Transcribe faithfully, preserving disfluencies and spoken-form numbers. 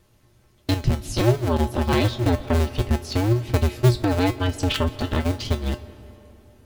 Intention war das Erreichen der Qualifikation für die Fußball-Weltmeisterschaft in Argentinien.